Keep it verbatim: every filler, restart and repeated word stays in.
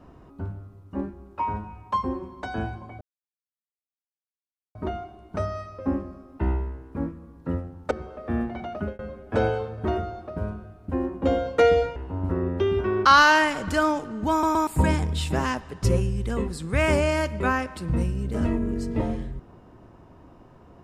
I don't want French fried potatoes, red ripe tomatoes.